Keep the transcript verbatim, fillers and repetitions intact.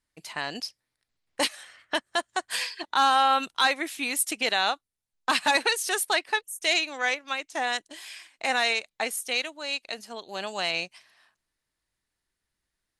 tent. Um, I refused to get up. I was just like, I'm staying right in my tent. And I I stayed awake until it went away.